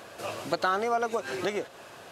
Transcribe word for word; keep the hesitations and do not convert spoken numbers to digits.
बताने वाला को देखिए